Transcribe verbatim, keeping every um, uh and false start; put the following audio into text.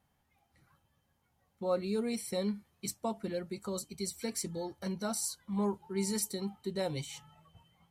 Polyurethane is popular because it is flexible and thus more resistant to damage.